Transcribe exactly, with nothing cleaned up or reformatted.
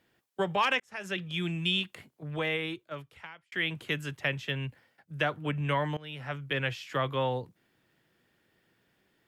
robotics has a unique way of capturing kids' attention that would normally have been a struggle.